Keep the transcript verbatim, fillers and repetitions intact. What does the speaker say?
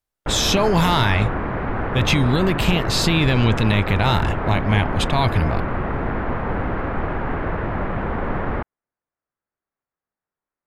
so high that you really can't see them with the naked eye, like Matt was talking about.